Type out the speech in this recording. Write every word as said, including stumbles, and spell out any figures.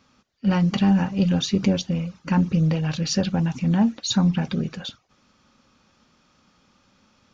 La entrada y los sitios de camping de la reserva nacional son gratuitos.